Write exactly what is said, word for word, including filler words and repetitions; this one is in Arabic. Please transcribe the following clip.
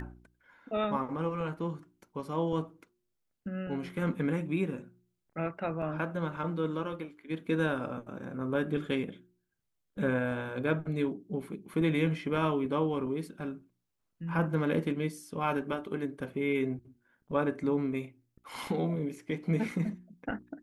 اه. وعمال اقول انا تهت واصوت. ومش امم. كده املاء كبيره. اه طبعا. لحد ما الحمد لله راجل كبير كده، يعني الله يديه الخير، آه جابني وف- وفضل يمشي بقى ويدور ويسأل مم. لحد ما لقيت الميس، وقعدت بقى تقول انت فين، وقالت لأمي. أمي مسكتني.